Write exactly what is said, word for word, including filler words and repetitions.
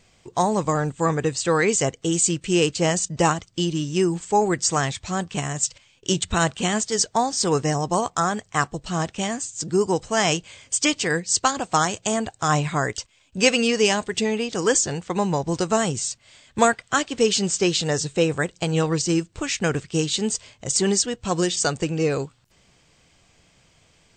All of our informative stories at acphs.edu forward slash podcast. Each podcast is also available on Apple Podcasts, Google Play, Stitcher, Spotify, and iHeart, giving you the opportunity to listen from a mobile device. Mark Occupation Station as a favorite, and you'll receive push notifications as soon as we publish something new.